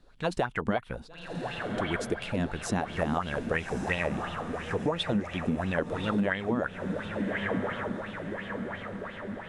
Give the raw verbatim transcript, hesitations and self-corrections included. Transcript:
Just after breakfast, to which the camp had sat down at break of day, the horse hunters began their preliminary work.